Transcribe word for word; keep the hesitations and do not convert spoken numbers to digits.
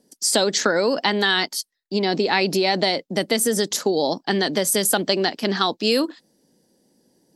so true. And that, you know, the idea that, that this is a tool and that this is something that can help you.